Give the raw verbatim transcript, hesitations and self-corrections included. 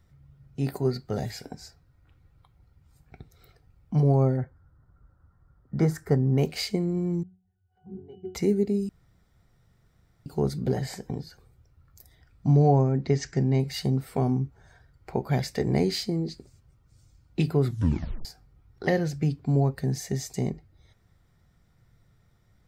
equals blessings. More disconnection, negativity equals blessings. More disconnection from procrastination equals blessings. Let us be more consistent